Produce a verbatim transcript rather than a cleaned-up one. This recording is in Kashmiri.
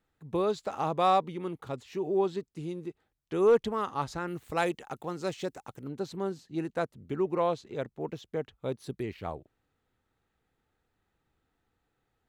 بٲژ تہٕ احباب یِمن خدشہٕ اوس زِ تِہنٛدۍ ٹٲٹھۍ ما آسہن فلائٹ اکۄنزہ شیتھ اکنمتھَ منٛز ییٚلہِ تتھ بلیو گراس ایئر پورٹَس پٮ۪ٹھ حٲدثہٕ پیش آو۔